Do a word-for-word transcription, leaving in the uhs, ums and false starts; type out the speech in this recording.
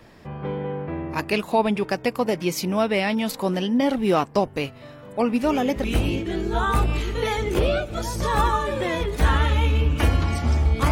Aquel joven yucateco de diecinueve años con el nervio a tope olvidó la letra.